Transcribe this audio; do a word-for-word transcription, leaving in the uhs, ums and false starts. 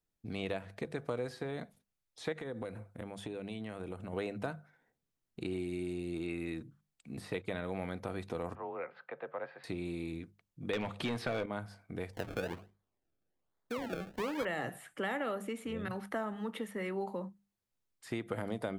Mira, ¿qué te parece? Sé que, bueno, hemos sido niños de los noventa y sé que en algún momento has visto los Rugrats. ¿Qué te parece si vemos quién sabe más de esta peli? Uh, Rugrats, claro, sí, sí, me Sí. gustaba mucho ese dibujo. Sí, pues a mí también.